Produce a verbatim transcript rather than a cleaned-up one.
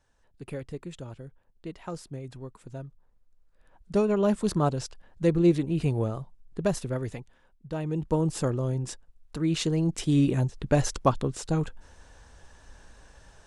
The caretaker's daughter did housemaid's work for them. Though their life was modest, they believed in eating well, the best of everything, diamond bone sirloins, three-shilling tea, and the best bottled stout.